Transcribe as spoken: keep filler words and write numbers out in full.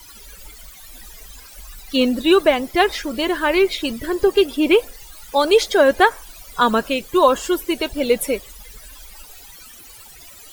কেন্দ্রীয় ব্যাংকটার সুদের হারের সিদ্ধান্তকে ঘিরে অনিশ্চয়তা আমাকে একটু অস্বস্তিতে ফেলেছে।